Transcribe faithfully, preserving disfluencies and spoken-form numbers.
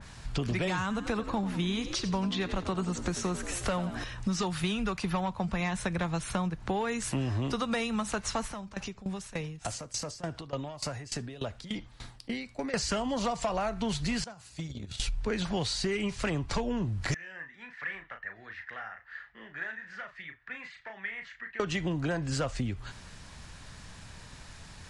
Tudo Obrigada bem? Obrigada pelo convite, bom dia para todas as pessoas que estão nos ouvindo ou que vão acompanhar essa gravação depois. Uhum. Tudo bem, uma satisfação estar aqui com vocês. A satisfação é toda nossa recebê-la aqui e começamos a falar dos desafios, pois você enfrentou um grande, enfrenta até hoje, claro, um grande desafio, principalmente porque eu digo um grande desafio.